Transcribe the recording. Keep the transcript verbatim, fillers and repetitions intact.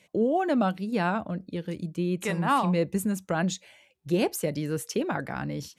ohne Maria und ihre Idee zum genau. Female Business Brunch gäbe es ja dieses Thema gar nicht.